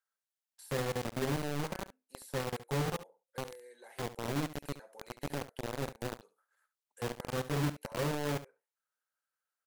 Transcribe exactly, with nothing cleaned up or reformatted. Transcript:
sobre bienestar y sobre cómo eh, la geopolítica y la política actúa en el mundo. El manual del dictador,